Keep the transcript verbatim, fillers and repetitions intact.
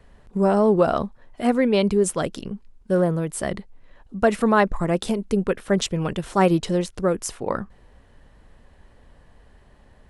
"Well, well, every man to his liking," the landlord said. "But for my part, I can't think what Frenchmen want to fly at each other's throats for."